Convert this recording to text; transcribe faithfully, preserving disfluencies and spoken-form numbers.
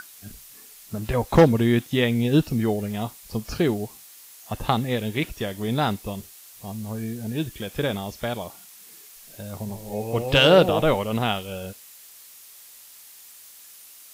Men då kommer det ju ett gäng utomjordingar som tror att han är den riktiga Green Lantern. Han har ju en utklädd till det när han spelar eh, honom. Och dödar då den här... Eh,